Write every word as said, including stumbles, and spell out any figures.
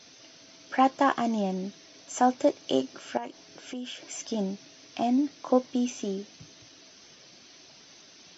Prata Onion Salted Egg Fried Fish Skin and Kopi C